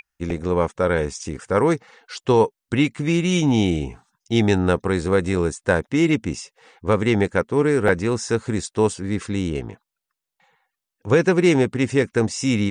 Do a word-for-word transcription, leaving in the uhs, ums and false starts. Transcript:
или глава вторая, стих второй, что при Квиринии именно производилась та перепись, во время которой родился Христос в Вифлееме. В это время префектом Сирии